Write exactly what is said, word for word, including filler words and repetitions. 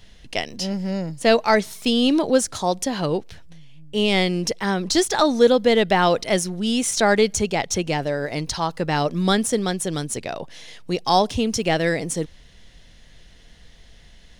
weekend. Mm-hmm. So our theme was Called to Hope. And um, just a little bit about, as we started to get together and talk about months and months and months ago, we all came together and said,